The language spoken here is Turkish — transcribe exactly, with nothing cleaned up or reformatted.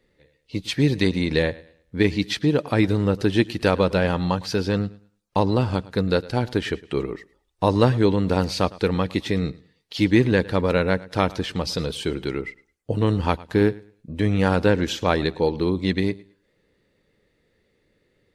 Hiçbir delile ve hiçbir aydınlatıcı kitaba dayanmaksızın Allah hakkında tartışıp durur. Allah yolundan saptırmak için kibirle kabararak tartışmasını sürdürür. Onun hakkı dünyada rüsvaylık olduğu gibi